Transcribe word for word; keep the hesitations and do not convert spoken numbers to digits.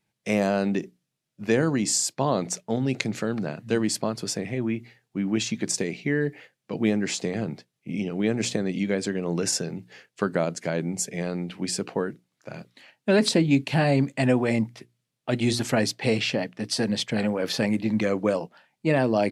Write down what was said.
And their response only confirmed that. Their response was saying, hey, we we wish you could stay here, but we understand. You know, we understand that you guys are going to listen for God's guidance, and we support that. Now, let's say you came and it went, I'd use the phrase pear-shaped. That's an Australian way of saying it didn't go well. You know, like